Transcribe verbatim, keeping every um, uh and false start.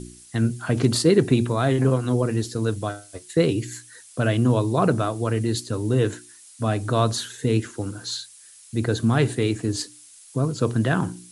And I could say to people, I don't know what it is to live by faith, but I know a lot about what it is to live by God's faithfulness, because my faith is, well, it's up and down.